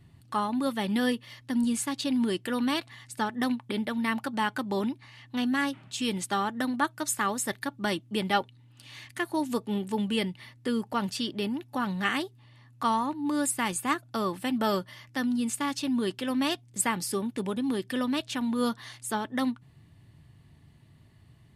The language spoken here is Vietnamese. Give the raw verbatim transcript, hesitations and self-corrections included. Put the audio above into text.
Có mưa vài nơi, tầm nhìn xa trên mười ki lô mét, gió đông đến đông nam cấp ba, cấp bốn. Ngày mai, chuyển gió đông bắc cấp sáu, giật cấp bảy, biển động. Các khu vực vùng biển từ Quảng Trị đến Quảng Ngãi có mưa rải rác ở ven bờ, tầm nhìn xa trên mười ki lô mét, giảm xuống từ bốn đến mười ki lô mét trong mưa, gió đông